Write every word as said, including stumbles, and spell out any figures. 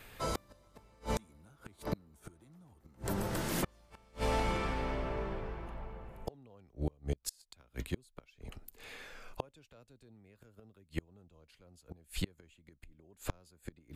Die Nachrichten für den Norden. Um neun Uhr mit Tarek Yusbashi. Heute startet in mehreren Regionen Deutschlands eine vierwöchige Pilotphase für die